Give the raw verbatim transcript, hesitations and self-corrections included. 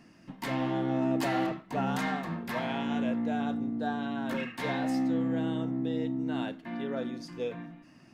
Ba, ba, ba, da, da, da, da, just around midnight. Here I use the